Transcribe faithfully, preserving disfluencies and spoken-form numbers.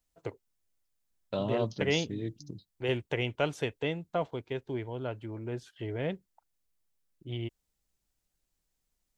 Ah, Del, tre- perfecto. del treinta al setenta fue que tuvimos la Jules Rivet y